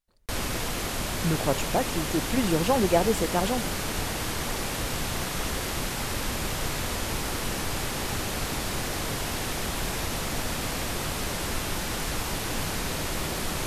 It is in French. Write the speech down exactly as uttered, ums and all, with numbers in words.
Ne crois-tu pas qu'il était plus urgent de garder cet argent ?